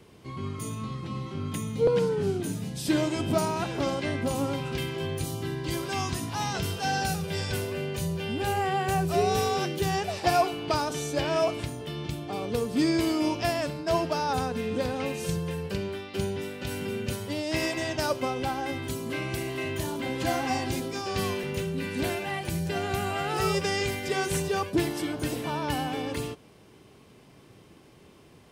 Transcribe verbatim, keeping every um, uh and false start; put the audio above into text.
Sugar pie, honey pie, you know that I love you. Love you. Oh, I can't help myself. I love you and nobody else. In and out my life, in and out my come life. And you go, you come and you go, leaving just your picture behind.